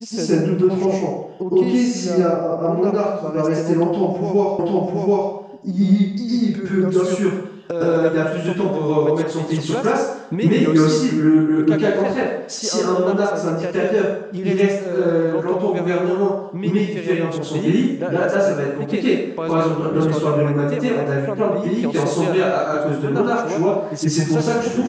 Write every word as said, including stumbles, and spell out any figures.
Si c'est à double tranchant. Ok, s'il y a un monarque qui va rester longtemps au pouvoir, longtemps au pouvoir, il, il peut, bien sûr, euh, il a plus de temps pour remettre son pays sur place, mais il y a aussi le, le, le cas contraire. Si un monarque, c'est un dictateur, il reste euh, longtemps au gouvernement, mais il fait rien pour son pays, là, là, ça va être compliqué. Par exemple, dans l'histoire de l'humanité, on a vu plein de pays qui ont sombré à, à cause de monarques, tu vois, et c'est pour ça que je trouve